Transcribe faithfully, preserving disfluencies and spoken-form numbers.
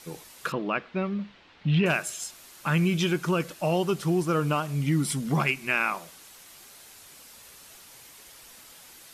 Collect them? Yes! I need you to collect all the tools that are not in use right now.